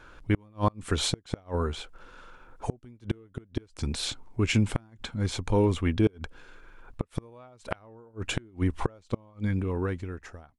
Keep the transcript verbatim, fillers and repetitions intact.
We went on for six hours, hoping to do a good distance, which in fact I suppose we did, but for the last hour or two we pressed on into a regular trap.